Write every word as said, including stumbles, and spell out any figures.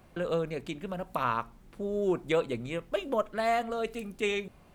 เลยเออเนี่ยกินขึ้นมานะปากพูดเยอะอย่างนี้ไม่หมดแรงเลยจริงๆ